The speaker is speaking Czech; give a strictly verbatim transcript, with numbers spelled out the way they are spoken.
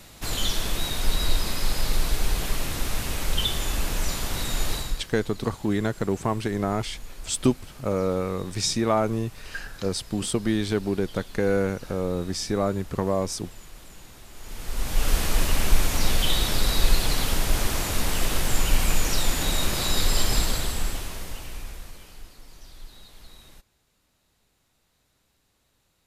Je to trochu jinak a doufám, že i náš vstup vysílání způsobí, že bude také vysílání pro vás.